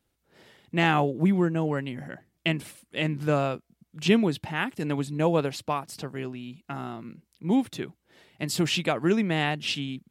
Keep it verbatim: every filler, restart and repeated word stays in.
Now, we were nowhere near her, and and the gym was packed, and there was no other spots to really um, move to. And so she got really mad. She